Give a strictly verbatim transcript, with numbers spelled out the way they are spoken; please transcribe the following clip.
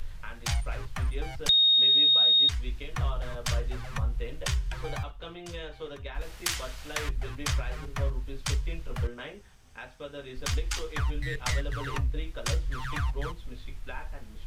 and its price reveals uh, maybe by this weekend or uh, by this month end. So the upcoming, uh, so the Galaxy Buds Live will be priced for rupees fifteen nine nine as per the recent leak. So it will be available in three colors: Mystic Bronze, Mystic Black, and Mystic